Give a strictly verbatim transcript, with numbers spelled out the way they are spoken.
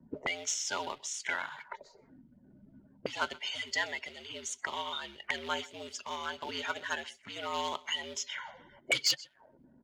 things so abstract. We've had the pandemic and then he was gone and life moves on, but we haven't had a funeral, and it just